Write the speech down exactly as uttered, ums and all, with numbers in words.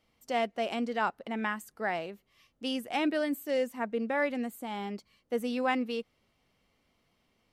Instead, they ended up in a mass grave. These ambulances have been buried in the sand. There's a U N vehicle